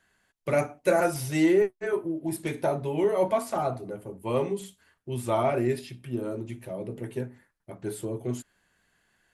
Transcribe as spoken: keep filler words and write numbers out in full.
para trazer o, o espectador ao passado, né? Fala, vamos usar este piano de cauda para que a, a pessoa